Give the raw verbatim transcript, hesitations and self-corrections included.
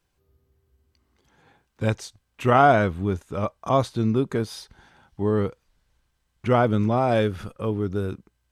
That's Drive with uh, Austin Lucas. We're driving live over the